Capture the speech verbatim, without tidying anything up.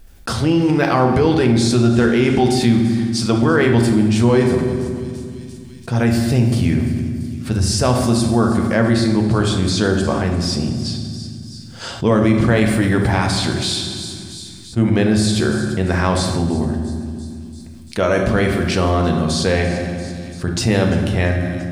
clean our buildings so that they're able to, so that we're able to enjoy them. God, I thank you for the selfless work of every single person who serves behind the scenes. Lord, we pray for your pastors who minister in the house of the Lord. God, I pray for John and Jose, for Tim and Ken,